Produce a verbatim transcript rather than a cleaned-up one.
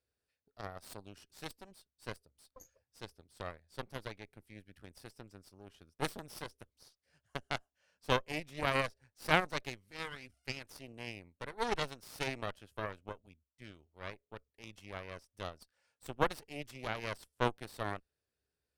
uh, solution systems systems systems. Sorry, sometimes I get confused between systems and solutions. This one's systems. So A G I S sounds like a very fancy name, but it really doesn't say much as far as what we do, right? What A G I S does. So what does A G I S focus on?